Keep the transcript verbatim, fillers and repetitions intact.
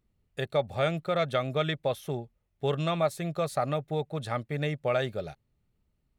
ଏକ ଭୟଙ୍କର ଜଙ୍ଗଲୀ ପଶୁ ପୂର୍ଣ୍ଣମାସୀଙ୍କ ସାନପୁଅକୁ ଝାମ୍ପିନେଇ ପଳାଇଗଲା ।